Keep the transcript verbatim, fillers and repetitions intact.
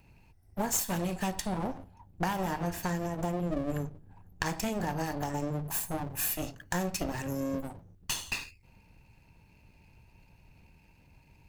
Waswa ne Kato baana abafaanagana nnyo ate nga baagala n'okufa obufe anti balongo.